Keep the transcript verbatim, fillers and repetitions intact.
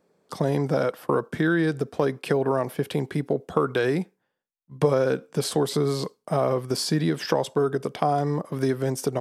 claimed that for a period, the plague killed around fifteen people per day, but the sources of the city of Strasbourg at the time of the events did not